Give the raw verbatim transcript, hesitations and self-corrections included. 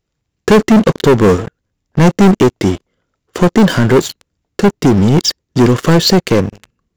thirteenth October nineteen eighty, fourteen hours thirty minutes zero five seconds.